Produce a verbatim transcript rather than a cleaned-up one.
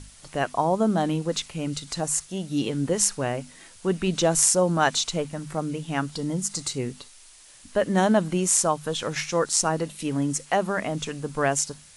that all the money which came to Tuskegee in this way would be just so much taken from the Hampton Institute. But none of these selfish or short-sighted feelings ever entered the breast of